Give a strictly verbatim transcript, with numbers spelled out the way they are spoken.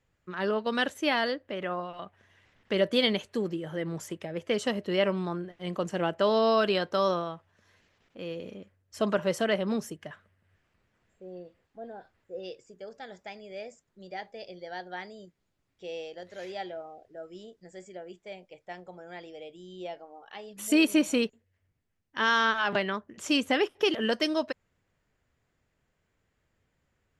algo comercial, pero, pero tienen estudios de música, ¿viste? Ellos estudiaron mon- en conservatorio, todo. eh, son profesores de música. Sí. Bueno, eh, si te gustan los Tiny Desk, mirate el de Bad Bunny, que el otro día lo, lo vi, no sé si lo viste, que están como en una librería, como, ay, es muy Sí, sí, lindo. sí. Ah, bueno, sí, ¿sabés qué? Lo tengo